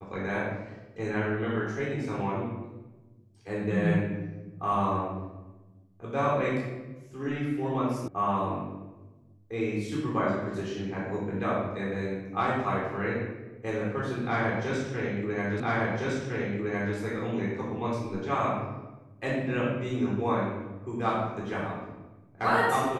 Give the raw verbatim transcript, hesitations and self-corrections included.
like that, and I remember training someone, and Mhm. then, um, about, like, three, four months, um, a supervisor position had opened up, and then I applied for it, and the person I had just trained, who had just I had just trained, who had just, like, only a couple months on the job, ended up being the one who got the job. After What? talking